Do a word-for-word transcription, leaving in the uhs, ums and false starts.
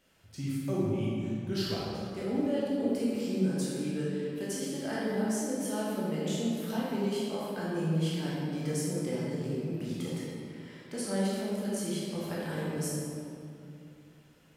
Tifoni Geschwand. Der Umwelt und dem Klima zuliebe verzichtet eine wachsende Zahl von Menschen freiwillig auf Annehmlichkeiten, die das moderne Leben bietet. Das reicht vom Verzicht auf ein Einmissen